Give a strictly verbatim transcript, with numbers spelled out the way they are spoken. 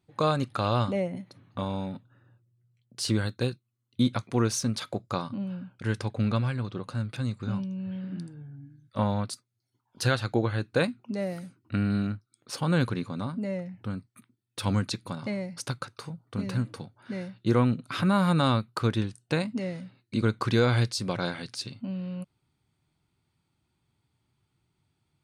작곡가니까 네. 어, 지휘할 때 이 악보를 쓴 작곡가를 음. 더 공감하려고 노력하는 편이고요. 음. 어, 제가 작곡을 할 때 네. 음, 선을 그리거나 네. 또는 점을 찍거나 네. 스타카토 또는 네. 테누토 네. 이런 하나하나 그릴 때 네. 이걸 그려야 할지 말아야 할지 음.